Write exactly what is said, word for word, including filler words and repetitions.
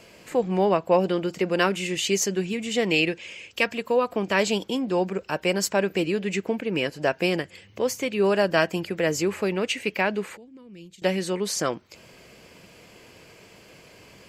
informou o acórdão do Tribunal de Justiça do Rio de Janeiro, que aplicou a contagem em dobro apenas para o período de cumprimento da pena posterior à data em que o Brasil foi notificado formalmente da resolução.